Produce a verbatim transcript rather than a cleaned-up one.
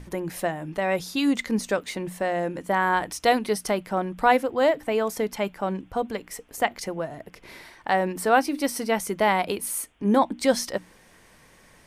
building firm. They're a huge construction firm that don't just take on private work, they also take on public sector work. Um, so as you've just suggested there, it's not just a